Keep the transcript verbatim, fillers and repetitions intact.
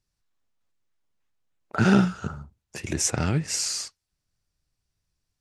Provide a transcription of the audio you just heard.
Si le sabes.